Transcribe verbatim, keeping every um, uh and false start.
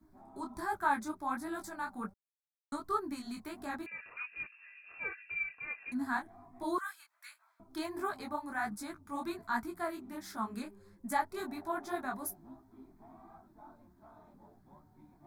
উদ্ধার কার্য পর্যালোচনা করতে নতুন দিল্লিতে ক্যাবিনেট সিনহার পৌরোহিত্যে কেন্দ্র এবং রাজ্যের প্রবীণ আধিকারিকদের সঙ্গে জাতীয় বিপর্যয় ব্যবস্থা